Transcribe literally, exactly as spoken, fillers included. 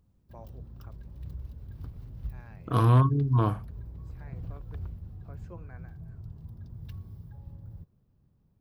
ป.หก ครับใช่อ๋อใช่เพราะเป็นเพราะช่วงนั้นอ่ะ